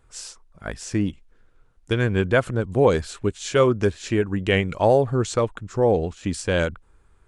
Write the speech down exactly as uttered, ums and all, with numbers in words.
I see. Then in a definite voice, which showed that she had regained all her self-control, she said,